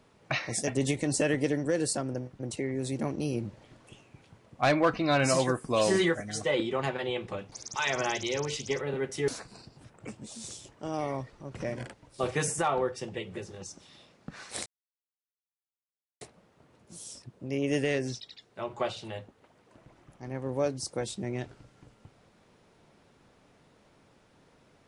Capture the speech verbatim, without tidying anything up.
I said, did you consider getting rid of some of the materials you don't need? I'm working on an this overflow. This is your right first now. day. You don't have any input. I have an idea. We should get rid of the materials. Oh, okay. Look, this is how it works in big business. Indeed it is. Don't question it. I never was questioning it.